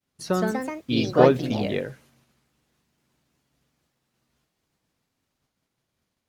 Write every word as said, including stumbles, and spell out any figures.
Wilson y Goldfinger.